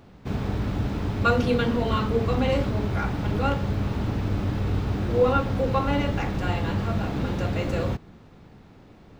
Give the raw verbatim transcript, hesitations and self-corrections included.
บางทีมันโทรมากูก็ไม่ได้โทรกลับมันก็กูว่ากูก็ไม่ได้แปลกใจนะถ้าแบบมันจะไปเจอ